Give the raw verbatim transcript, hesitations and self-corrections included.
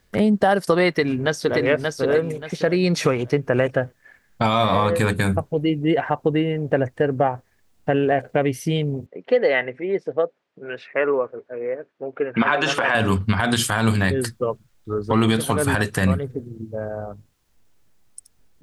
إيه، انت عارف طبيعة الناس في الأرياف، آه، كشريين شويتين ثلاثة. اه اه كده كده. حقودين دي حقودين ثلاث أرباع. خبيثين كده، يعني في صفات مش حلوة في الأرياف، ممكن الحاجة اللي محدش في أنا. حاله، محدش في حاله هناك. بالظبط بالظبط. كله في بيدخل حاجة في حال التاني. بتفكرني في ال-